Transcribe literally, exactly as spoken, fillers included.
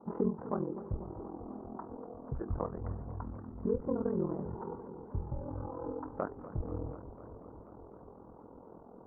Symphonic. Symphonic. Mädchen oder Junge? Bye.